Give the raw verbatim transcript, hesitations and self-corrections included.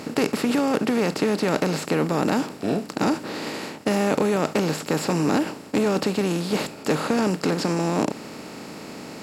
Det, för jag, du vet ju att jag älskar att bada. Mm. Ja. Eh, och jag älskar sommar. Jag tycker det är jätteskönt liksom, att